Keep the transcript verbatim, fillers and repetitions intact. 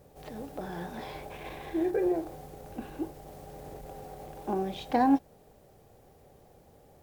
Coba. Iya benar. Oh, sedang